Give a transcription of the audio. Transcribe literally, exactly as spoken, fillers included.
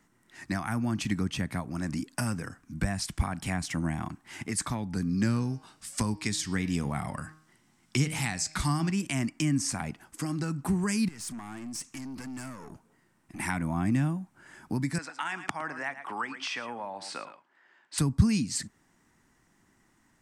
Now, I want you to go check out one of the other best podcasts around. It's called the No Focus Radio Hour. It has comedy and insight from the greatest minds in the know. And how do I know? Well, because I'm part of that great show also. So please